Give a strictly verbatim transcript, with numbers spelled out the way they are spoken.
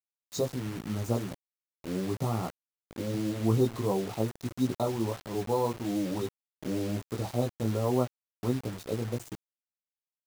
شاف مذلة وتعب وهجرة وحاجات كتير قوي وحروبات وفتحات اللي هو وانت مش قادر بس